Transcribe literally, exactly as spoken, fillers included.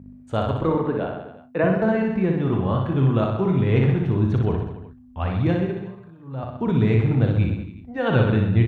സഹപ്രവർത്തക രണ്ടായിരത്തി അഞ്ഞൂറ് വാക്കുകളുള്ള ഒരു ലേഖനം ചോദിച്ചപ്പോൾ അയ്യായിരം വാക്കുകളുള്ള ഒരു ലേഖനം നൽകി ഞാൻ അവരെ